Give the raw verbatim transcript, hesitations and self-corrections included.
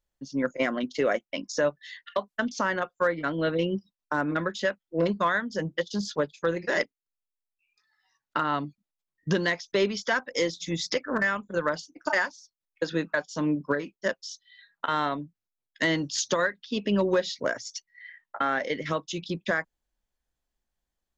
in your family too, I think. So help them sign up for a Young Living uh, membership, link arms, and ditch and switch for the good. Um, the next baby step is to stick around for the rest of the class, because we've got some great tips, um, and start keeping a wish list. Uh, it helps you keep track